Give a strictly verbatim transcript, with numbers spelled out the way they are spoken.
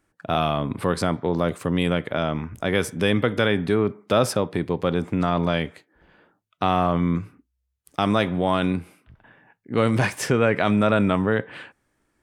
Um, for example, like for me, like um, I guess the impact that I do does help people, but it's not like um, I'm like one going back to like I'm not a number.